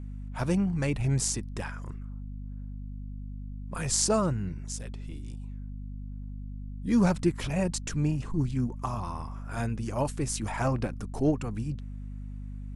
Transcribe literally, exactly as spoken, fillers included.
Having made him sit down, "My son," said he, "you have declared to me who you are, and the office you held at the court of Egypt.